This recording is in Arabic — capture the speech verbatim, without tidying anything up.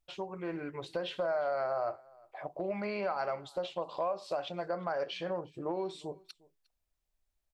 شغل المستشفى حكومي على مستشفى خاص عشان اجمع قرشين والفلوس و...